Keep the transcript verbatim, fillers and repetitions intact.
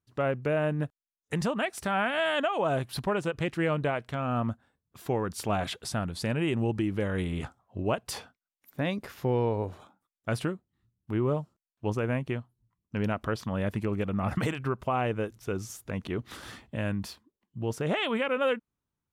by Ben. Until next time, oh, uh, support us at patreon.com forward slash Sound of Sanity, and we'll be very, what? Thankful. That's true. We will. We'll say thank you. Maybe not personally. I think you'll get an automated reply that says thank you. And we'll say, hey, we got another